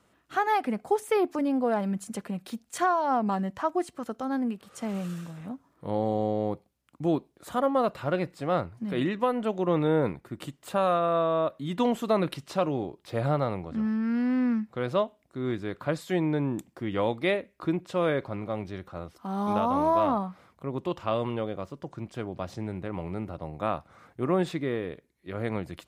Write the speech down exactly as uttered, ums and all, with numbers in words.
하나의 그냥 코스일 뿐인 거예요? 아니면 진짜 그냥 기차만을 타고 싶어서 떠나는 게 기차 여행인 거예요? 어, 뭐 사람마다 다르겠지만 네. 그러니까 일반적으로는 그 기차 이동 수단을 기차로 제한하는 거죠. 음. 그래서 그 이제 갈 수 있는 그 역에 근처에 관광지를 간다던가 아. 그리고 또 다음 역에 가서 또 근처에 뭐 맛있는 데를 먹는다던가 이런 식의 여행을 이제